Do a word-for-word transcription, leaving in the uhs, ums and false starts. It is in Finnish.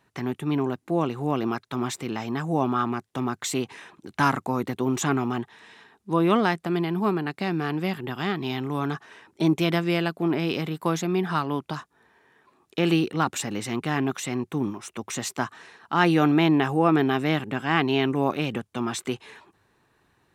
selittänyt minulle puolihuolimattomasti lähinnä huomaamattomaksi tarkoitetun sanoman. Voi olla, että menen huomenna käymään Verderäänien luona. En tiedä vielä, kun ei erikoisemmin haluta. Eli lapsellisen käännöksen tunnustuksesta. Aion mennä huomenna Verderäänien luo ehdottomasti.